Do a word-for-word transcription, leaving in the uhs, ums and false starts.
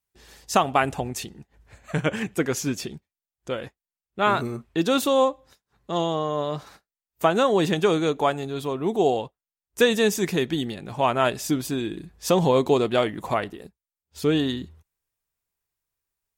上班通勤呵呵这个事情。对，那、嗯、也就是说，呃，反正我以前就有一个观念，就是说，如果这一件事可以避免的话，那是不是生活会过得比较愉快一点？所以，